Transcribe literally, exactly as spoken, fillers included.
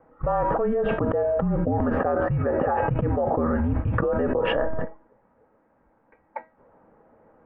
مردهایش با دستور قرمه سبزی و ته‌دیگ ماکارونی بیگانه باشند.